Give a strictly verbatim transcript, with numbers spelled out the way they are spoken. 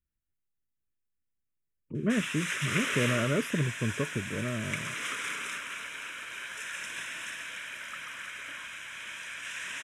ماشي، ماشي، أنا أنا أصلًا مش بانتقد، أنا